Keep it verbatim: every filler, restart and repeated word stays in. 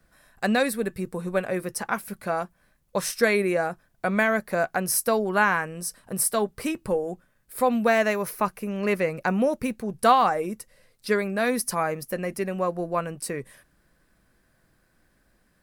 And those were the people who went over to Africa, Australia, America and stole lands and stole people from where they were fucking living. And more people died during those times than they did in World War One and Two.